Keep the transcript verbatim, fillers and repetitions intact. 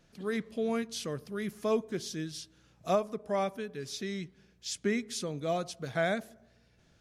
three points or three focuses of the prophet as he speaks on God's behalf.